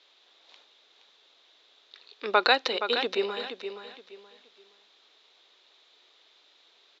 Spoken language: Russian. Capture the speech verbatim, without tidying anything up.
богатая и любимая